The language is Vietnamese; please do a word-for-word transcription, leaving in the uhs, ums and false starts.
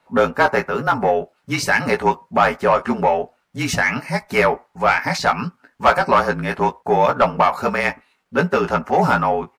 đờn ca tài tử Nam Bộ, di sản nghệ thuật bài chòi Trung Bộ, di sản hát chèo và hát sẩm và các loại hình nghệ thuật của đồng bào Khmer đến từ thành phố Hà Nội